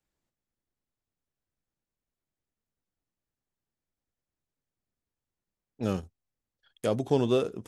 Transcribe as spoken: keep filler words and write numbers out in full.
Evet. Ya bu konuda